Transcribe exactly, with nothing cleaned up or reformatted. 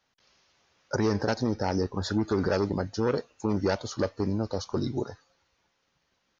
Rientrato in Italia e conseguito il grado di maggiore, fu inviato sull'Appennino tosco-ligure.